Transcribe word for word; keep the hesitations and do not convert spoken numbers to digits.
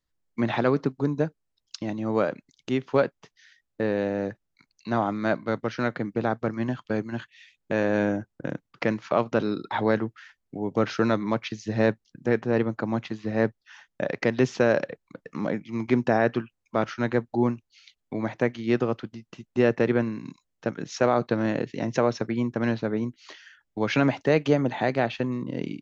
من حلاوة الجون ده، يعني هو جه في وقت آه، نوعا ما ب- برشلونة كان بيلعب بايرن ميونخ بايرن ميونخ آه، آه، كان في أفضل أحواله. وبرشلونة ماتش الذهاب ده, ده تقريبا كان ماتش الذهاب، آه، كان لسه م- جيم تعادل، برشلونة جاب جون ومحتاج يضغط، ودي دي- دقيقة تقريبا تم- سبعة وتمانين، يعني سبعة وسبعين تمانية وسبعين. وبرشلونة محتاج يعمل حاجة عشان